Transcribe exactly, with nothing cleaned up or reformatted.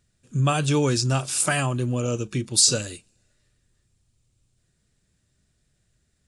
My joy is not found in what other people say.